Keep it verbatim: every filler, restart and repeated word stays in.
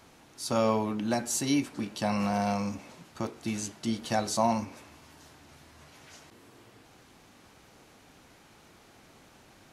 So let's see if we can um, put these decals on.